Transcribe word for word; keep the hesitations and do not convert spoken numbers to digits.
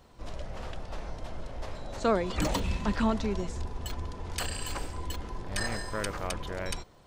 Sorry, I can't do this. Any protocol, Dre.